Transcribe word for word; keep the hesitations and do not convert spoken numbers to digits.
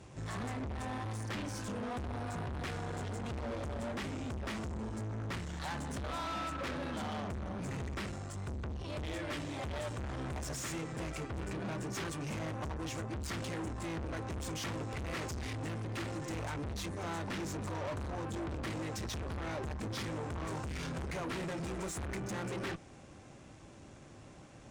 As I sit back and think about the times we had, always ready to carry them like them some shoulder pads. Never forget the day I met you five years ago. I called you and didn't touch your crowd like a general. Look out with him, he was like a diamond.